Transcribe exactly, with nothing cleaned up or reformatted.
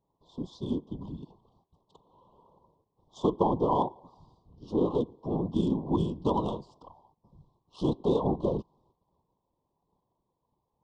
ceci est publié. Cependant, je répondis oui dans l'instant. J'étais engagé.